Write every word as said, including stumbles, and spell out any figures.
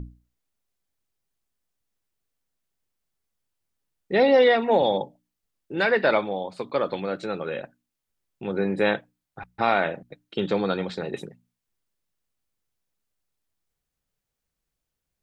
いやいやいや、もう、慣れたらもうそこから友達なので、もう全然、はい、緊張も何もしないですね。